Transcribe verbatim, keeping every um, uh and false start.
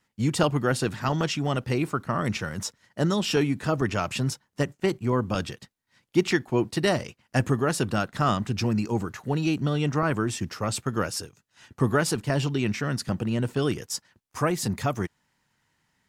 You tell Progressive how much you want to pay for car insurance, and they'll show you coverage options that fit your budget. Get your quote today at Progressive dot com to join the over twenty-eight million drivers who trust Progressive. Progressive Casualty Insurance Company and Affiliates. Price and coverage.